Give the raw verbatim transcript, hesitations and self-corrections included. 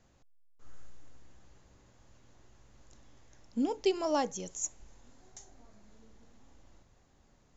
ну ты молодец